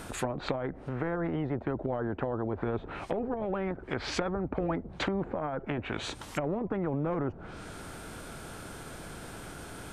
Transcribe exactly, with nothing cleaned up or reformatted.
front sight. Very easy to acquire your target with this. Overall length is seven point two five inches. Now one thing you'll notice,